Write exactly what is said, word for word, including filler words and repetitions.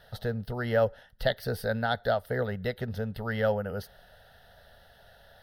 Austin three oh, Texas, and knocked out Fairleigh Dickinson three oh, and it was